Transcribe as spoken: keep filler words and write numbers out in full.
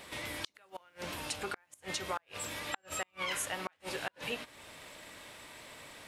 to go on, to progress and to write other things and write things with other people.